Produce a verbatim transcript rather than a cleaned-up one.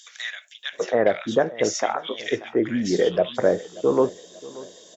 era affidarsi al caso e seguire da presso lo